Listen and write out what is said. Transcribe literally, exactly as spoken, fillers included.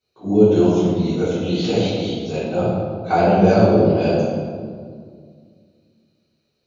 Uhr dürfen die öffentlich-rechtlichen Sender keine Werbung mehr